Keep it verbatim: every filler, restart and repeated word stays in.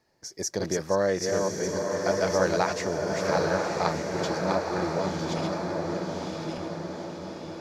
It's going to be a variety of a, a very lateral bush pattern, um, which is not really one.